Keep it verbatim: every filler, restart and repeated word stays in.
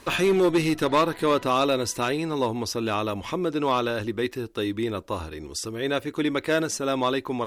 رحيم به تبارك وتعالى نستعين. اللهم صل على محمد وعلى أهل بيته الطيبين الطاهرين. مستمعينا في كل مكان، السلام عليكم